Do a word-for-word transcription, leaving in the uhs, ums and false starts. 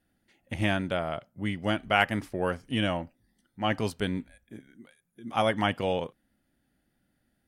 And uh, we went back and forth. You know, Michael's been, I like Michael